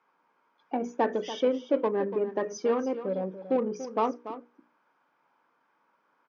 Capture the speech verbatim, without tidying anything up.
È stato scelto come ambientazione per alcuni spot